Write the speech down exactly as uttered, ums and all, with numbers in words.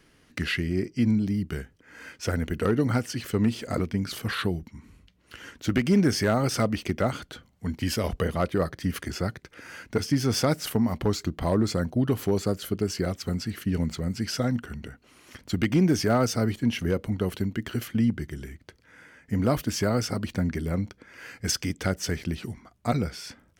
geschehe in Liebe. Seine Bedeutung hat sich für mich allerdings verschoben. Zu Beginn des Jahres habe ich gedacht, und dies auch bei Radioaktiv gesagt, dass dieser Satz vom Apostel Paulus ein guter Vorsatz für das Jahr zwanzig vierundzwanzig sein könnte. Zu Beginn des Jahres habe ich den Schwerpunkt auf den Begriff Liebe gelegt. Im Lauf des Jahres habe ich dann gelernt, es geht tatsächlich um alles.